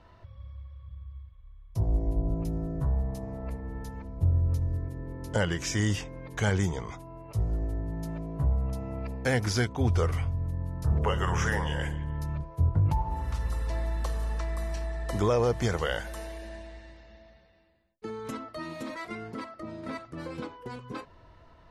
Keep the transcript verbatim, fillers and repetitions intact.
Алексей Калинин. Экзекутор. Погружение. Глава первая.